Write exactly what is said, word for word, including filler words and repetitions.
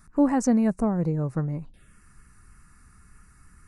Who has any authority over me?